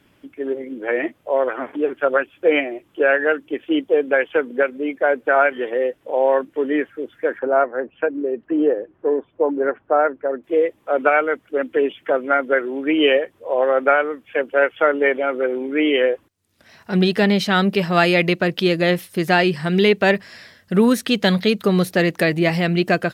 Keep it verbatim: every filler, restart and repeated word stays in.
के लिए हैं और हम ये समझते हैं कि अगर किसी पे दहशतगर्दी का चार्ज है और पुलिस उसके खिलाफ एक्शन लेती है तो उसको गिरफ्तार करके अदालत में पेश करना जरूरी है और अदालत से फैसला लेना जरूरी है। अमेरिका ने शाम के हवाई अड्डे पर किए गए फिजाई हमले पर रूस की तनकीद को मुस्तरद कर दिया है। अमेरिका का